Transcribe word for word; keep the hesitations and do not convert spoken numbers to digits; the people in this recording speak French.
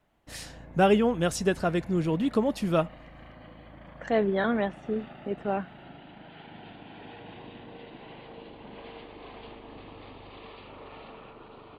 Marion, merci d'être avec nous aujourd'hui. Comment tu vas? Très bien, merci. Et toi?